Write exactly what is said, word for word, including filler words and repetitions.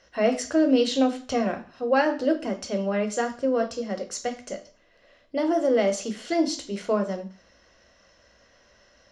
Her exclamation of terror, her wild look at him, were exactly what he had expected. Nevertheless, he flinched before them.